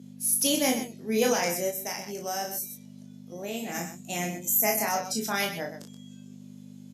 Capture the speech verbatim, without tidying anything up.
Stephen realizes that he loves Lena and sets out to find her.